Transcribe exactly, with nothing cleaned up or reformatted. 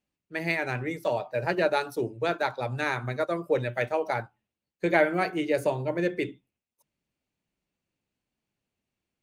ไม่ให้อนันต์วิ่งสอดแต่ถ้าจะดันสูงเพื่อดักล้ำหน้ามันก็ต้องควรจะไปเท่ากันคือกลายเป็นว่าอีเจซองก็ไม่ได้ปิด